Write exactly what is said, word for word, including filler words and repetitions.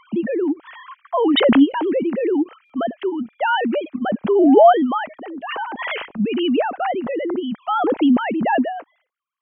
ಅಂಗಡಿಗಳು, ಔಷಧಿ ಅಂಗಡಿಗಳು ಮತ್ತು ಟಾರ್ಗೆಟ್ ಮತ್ತು ವಾಲ್ಮಾರ್ಟ್ನಂತಹ ಬಿಡಿ ವ್ಯಾಪಾರಿಗಳಲ್ಲಿ ಪಾವತಿ ಮಾಡಿದಾಗ